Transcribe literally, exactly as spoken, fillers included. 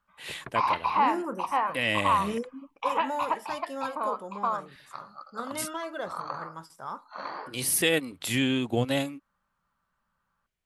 だから、そうですか。ええええ、もう最近は行こうと思わないんですか？何年前ぐらい住んではりました？にせんじゅうごねん